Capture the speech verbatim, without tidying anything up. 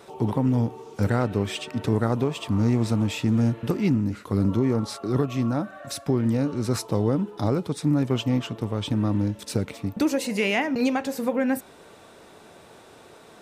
ogromną radość i tą radość my ją zanosimy do innych, kolędując rodzina wspólnie ze stołem, ale to co najważniejsze to właśnie mamy w cerkwi. Dużo się dzieje, nie ma czasu w ogóle na